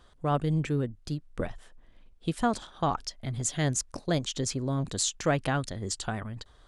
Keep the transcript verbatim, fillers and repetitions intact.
Robin drew a deep breath. He felt hot, and his hands clenched as he longed to strike out at his tyrant.